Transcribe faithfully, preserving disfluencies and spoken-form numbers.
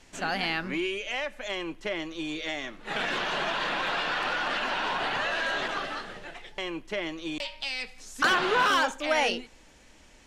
Tell him. V F and ten E M. And ten E F. I'm lost, wait.